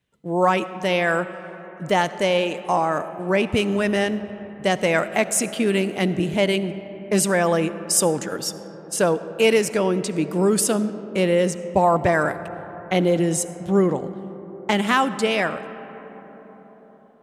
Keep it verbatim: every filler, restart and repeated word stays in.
right there, that they are raping women, that they are executing and beheading Israeli soldiers. So it is going to be gruesome, it is barbaric, and it is brutal. And how dare